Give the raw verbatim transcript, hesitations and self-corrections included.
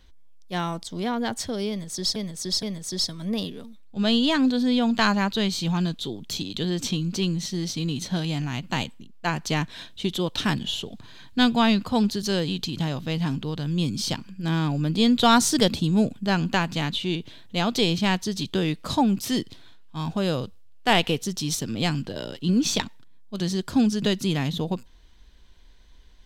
要主要要测验的是测验的是测验的是什么内容？我们一样就是用大家最喜欢的主题，就是情境式心理测验来带领大家去做探索。那关于控制这个议题，它有非常多的面向。那我们今天抓四个题目，让大家去了解一下自己对于控制、呃、会有带给自己什么样的影响，或者是控制对自己来说会